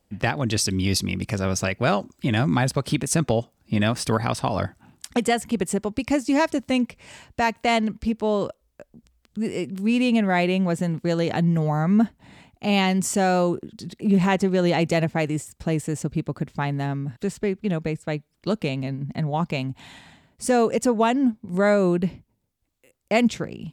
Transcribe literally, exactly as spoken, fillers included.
that one just amused me because I was like, well, you know, might as well keep it simple, you know, storehouse hauler. It does keep it simple because you have to think back then people reading and writing wasn't really a norm. And so you had to really identify these places so people could find them just, by, you know, based by looking and, and walking. So it's a one road entry.